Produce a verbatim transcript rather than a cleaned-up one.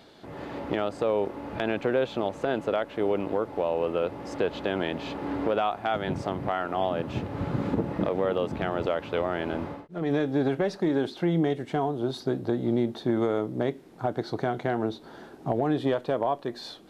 You know, so in a traditional sense, it actually wouldn't work well with a stitched image without having some prior knowledge of where those cameras are actually oriented. I mean, there's basically there's three major challenges that, that you need to uh, make high pixel count cameras. Uh, one is you have to have optics